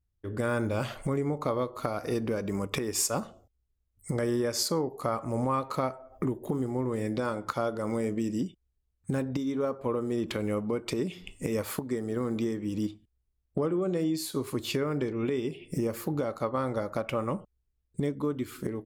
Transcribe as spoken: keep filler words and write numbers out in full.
Uganda mulimu Kabaka Edward Muteesa nga ye yasooka mu mwaka lukumi mu lwenda nkaaga mu ebiri n'addirirwa Paul Milton Obote eyafuga emirundi ebiri. Waliwo ne Yusufu Kironde Lule eyafuga akabanga akatono ne Godfrey